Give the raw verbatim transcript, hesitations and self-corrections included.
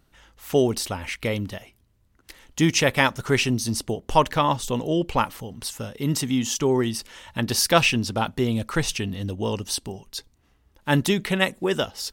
forward slash game day. Do check out the Christians in Sport podcast on all platforms for interviews, stories, and discussions about being a Christian in the world of sport. And do connect with us